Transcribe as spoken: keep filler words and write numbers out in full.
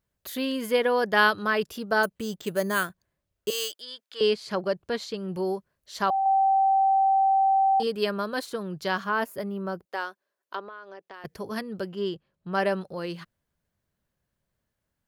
ꯊ꯭ꯔꯤ ꯓꯤꯔꯣꯗ ꯃꯥꯏꯊꯤꯕ ꯄꯤꯈꯤꯕꯅ ꯑꯦ.ꯏ.ꯀꯦ ꯁꯧꯒꯠꯄꯁꯤꯡꯕꯨ ꯁ꯭ꯇꯦꯗꯤꯌꯝ ꯑꯃꯁꯨꯡ ꯖꯍꯥꯖ ꯑꯅꯤꯃꯛꯇ ꯑꯃꯥꯡ ꯑꯇꯥ ꯊꯣꯛꯍꯟꯕꯒꯤ ꯃꯔꯝ ꯑꯣꯏ